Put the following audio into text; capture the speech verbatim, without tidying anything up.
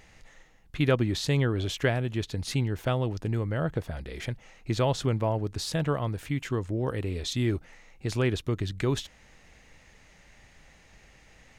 P W Singer is a strategist and senior fellow with the New America Foundation. He's also involved with the Center on the Future of War at A S U. His latest book is Ghost